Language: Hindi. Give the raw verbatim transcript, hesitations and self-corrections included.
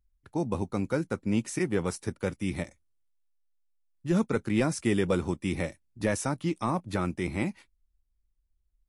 को बहुकंकल तकनीक से व्यवस्थित करती है। यह प्रक्रिया स्केलेबल होती है, जैसा कि आप जानते हैं